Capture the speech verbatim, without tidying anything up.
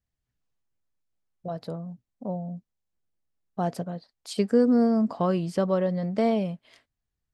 맞아. 어. 맞아, 맞아. 지금은 거의 잊어버렸는데